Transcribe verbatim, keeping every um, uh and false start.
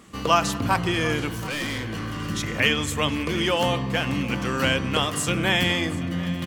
Last packet of fame. She hails from New York and the dreadnought's her name.